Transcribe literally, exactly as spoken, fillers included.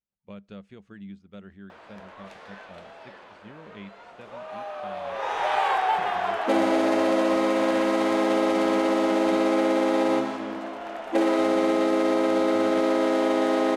But uh, feel free to use the Better Hearing Center contact text line six zero eight, seven eight five.